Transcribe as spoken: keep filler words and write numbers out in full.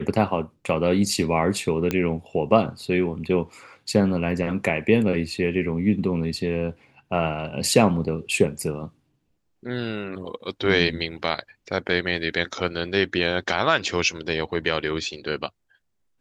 不太好找到一起玩球的这种伙伴，所以我们就现在呢来讲改变了一些这种运动的一些呃项目的选择。嗯，对，明白。在北美那边，可能那边橄榄球什么的也会比较流行，对吧？